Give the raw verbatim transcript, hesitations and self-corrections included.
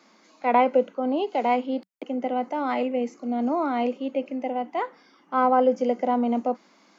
కడాయి పెట్టుకొని కడాయి హీట్ ఎక్కిన తర్వాత ఆయిల్ వేసుకున్నాను. ఆయిల్ హీట్ ఎక్కిన తర్వాత ఆవాలు, జీలకర్ర, మినపప్పు